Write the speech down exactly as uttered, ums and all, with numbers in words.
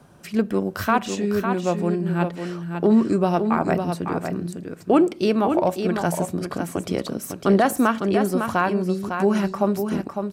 viele bürokratische Hürden überwunden hat, um überhaupt um arbeiten, überhaupt zu, dürfen. arbeiten zu dürfen. Und eben auch und oft eben mit Rassismus konfrontiert ist. Und das macht und eben so Fragen wie, woher kommst du?